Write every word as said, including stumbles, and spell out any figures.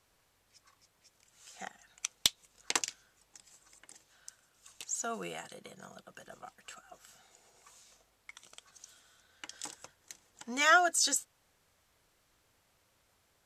Okay. So we added in a little bit of R twelve. Now it's just